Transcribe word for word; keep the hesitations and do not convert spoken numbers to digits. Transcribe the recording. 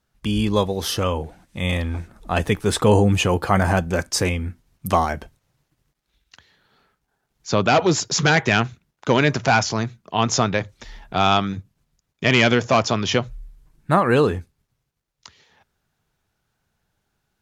B-level show, and I think this Go Home show kind of had that same vibe. So that was SmackDown going into Fastlane on Sunday. Um, any other thoughts on the show? Not really.